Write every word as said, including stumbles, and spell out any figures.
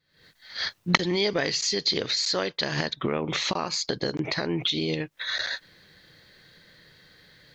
The nearby city of Ceuta had grown faster than Tangier.